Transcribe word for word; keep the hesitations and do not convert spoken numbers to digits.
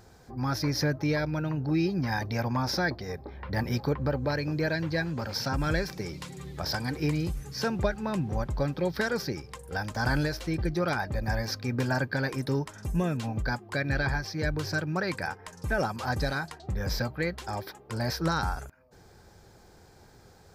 masih setia menungguinya di rumah sakit dan ikut berbaring di ranjang bersama Lesti. Pasangan ini sempat membuat kontroversi lantaran Lesti Kejora dan Rizky Bilar kala itu mengungkapkan rahasia besar mereka dalam acara The Secret of Leslar.